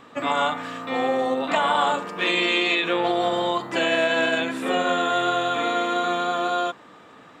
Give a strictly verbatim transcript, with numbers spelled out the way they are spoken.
och allt blir åter.